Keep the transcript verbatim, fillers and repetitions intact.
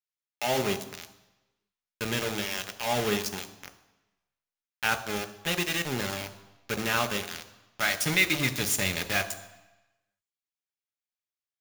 always knew. The middleman always knew. Apple, maybe they didn't know, but now they know. Right, so maybe he's just saying that that's